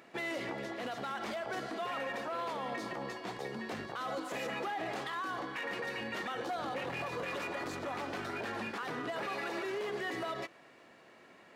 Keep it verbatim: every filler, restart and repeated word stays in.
And about every thought of wrong, I would sweat it out. My love was just that strong. I never believed in love.